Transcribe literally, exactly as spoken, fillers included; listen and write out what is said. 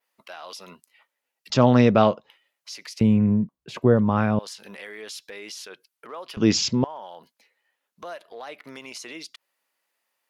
thousand. It's only about sixteen square miles in area space, so it's relatively small. But like many cities,